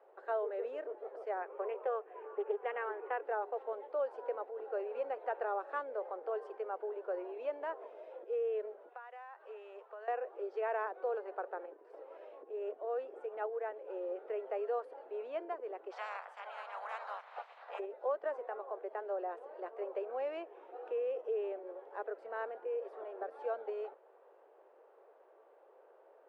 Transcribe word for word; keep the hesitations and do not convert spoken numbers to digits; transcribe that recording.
trabajado MEVIR, o sea, con esto de que el Plan Avanzar trabajó con todo el sistema público de vivienda, está trabajando con todo el sistema público de vivienda eh, para eh, poder eh, llegar a todos los departamentos. Eh, hoy se inauguran eh, treinta y dos viviendas, de las que ya se han ido inaugurando eh, otras, estamos completando las, las treinta y nueve, que eh, aproximadamente es una inversión de